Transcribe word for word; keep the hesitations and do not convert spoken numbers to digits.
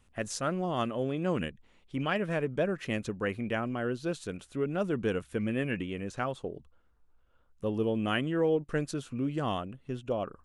Had Sun Lan only known it, he might have had a better chance of breaking down my resistance through another bit of femininity in his household. The little nine-year-old Princess Luyan, his daughter.